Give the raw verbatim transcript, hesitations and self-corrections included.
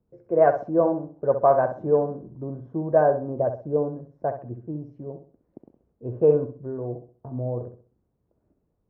creación, propagación, dulzura, admiración, sacrificio, ejemplo, amor.